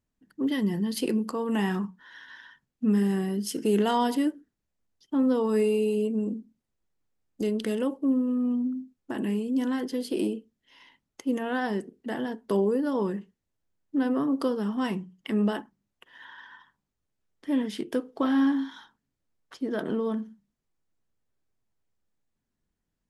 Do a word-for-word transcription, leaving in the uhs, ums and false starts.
cũng chả nhắn cho chị một câu nào, mà chị thì lo chứ. Xong rồi đến cái lúc bạn ấy nhắn lại cho chị thì nó là đã là tối rồi, nói mỗi một câu giáo hoảnh em bận. Thế là chị tức quá, chị giận luôn.